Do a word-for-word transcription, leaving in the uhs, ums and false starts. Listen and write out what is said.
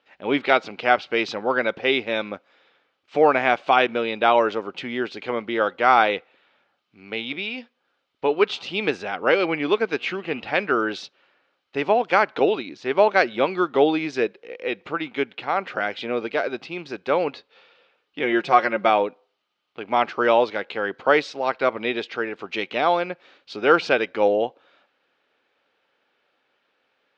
and we've got some cap space, and we're going to pay him four and a half, five million dollars over two years to come and be our guy, maybe. But which team is that, right? Like when you look at the true contenders, they've all got goalies. They've all got younger goalies at at pretty good contracts. You know, the guy, the teams that don't, you know, you're talking about like Montreal's got Carey Price locked up, and they just traded for Jake Allen, so they're set at goal.